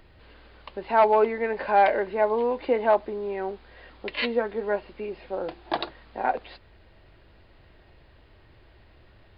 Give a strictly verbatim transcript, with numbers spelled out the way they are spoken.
with how well you're going to cut, or if you have a little kid helping you, which these are good recipes for that.